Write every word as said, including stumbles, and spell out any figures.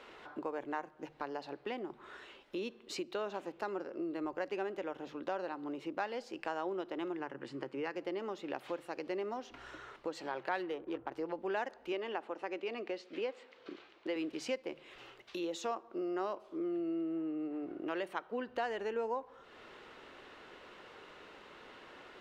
gobernar de espaldas al Pleno. Y si todos aceptamos democráticamente los resultados de las municipales y cada uno tenemos la representatividad que tenemos y la fuerza que tenemos, pues el alcalde y el Partido Popular tienen la fuerza que tienen, que es diez de veintisiete. Y eso no, no le faculta, desde luego,